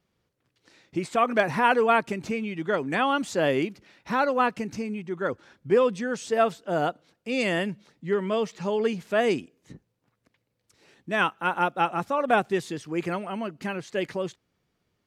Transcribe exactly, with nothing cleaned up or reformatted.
He's talking about, how do I continue to grow? Now I'm saved. How do I continue to grow? Build yourselves up in your most holy faith. Now, I, I, I thought about this this week, and I'm, I'm going to kind of stay close